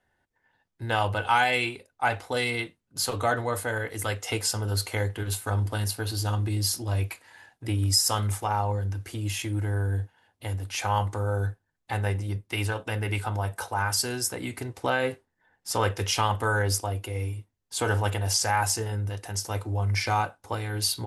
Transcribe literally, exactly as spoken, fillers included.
No, but I I played so Garden Warfare is like takes some of those characters from Plants vs. Zombies, like the Sunflower and the Pea Shooter and the Chomper, and they these are then they become like classes that you can play. So like the Chomper is like a sort of like an assassin that tends to like one-shot players